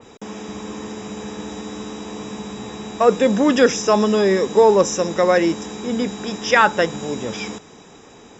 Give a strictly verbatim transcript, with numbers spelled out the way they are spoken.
А ты будешь со мной голосом говорить или печатать будешь?